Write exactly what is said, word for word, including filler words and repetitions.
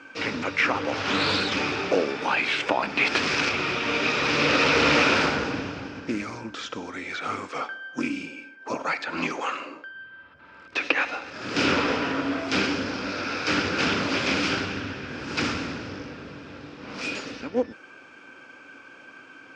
For trouble, always find it. The old story is over. We will write a new one. Together. What?